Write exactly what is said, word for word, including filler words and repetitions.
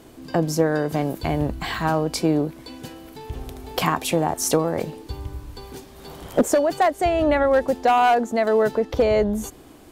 observe and, and how to capture that story. So what's that saying? Never work with dogs, never work with kids.